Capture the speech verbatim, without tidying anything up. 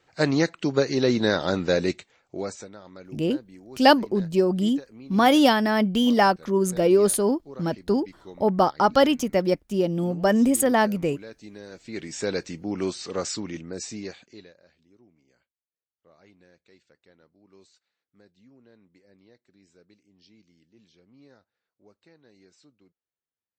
أن يكتب إلينا عن ذلك وسنعمل club ಉದ್ಯೋಗಿ Mariana D ಲಾ cruise Gayoso ಮತ್ತು ಒಬ್ಬ ಅಪರಿಚಿತ ವ್ಯಕ್ತಿಯನ್ನು ಬಂಧಿಸಲಾಗಿದೆ.